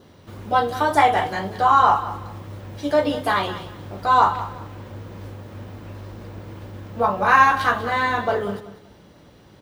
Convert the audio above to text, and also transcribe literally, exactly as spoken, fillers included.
บอลเข้าใจแบบนั้นก็พี่ก็ดีใจแล้วก็หวังว่าครั้งหน้าบอลลูน